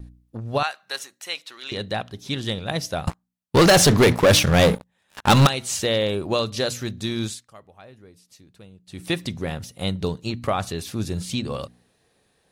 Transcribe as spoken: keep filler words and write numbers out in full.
what does it take to really adapt the ketogenic lifestyle? Well, that's a great question, right? I might say, well, just reduce carbohydrates to twenty to fifty grams and don't eat processed foods and seed oil.